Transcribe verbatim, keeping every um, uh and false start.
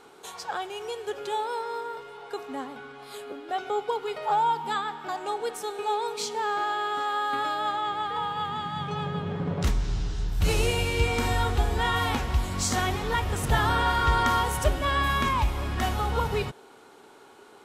Shining in the dark of night, remember what we forgot. I know it's a long shot. Feel the light shining like the stars tonight. Remember what we